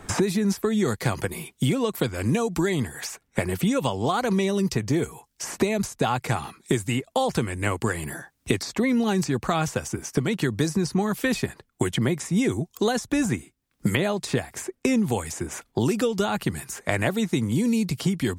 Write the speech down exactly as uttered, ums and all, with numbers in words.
Decisions for your company. You look for the no-brainers. And if you have a lot of mailing to do, Stamps dot com is the ultimate no-brainer. It streamlines your processes to make your business more efficient, which makes you less busy. Mail checks, invoices, legal documents, and everything you need to keep your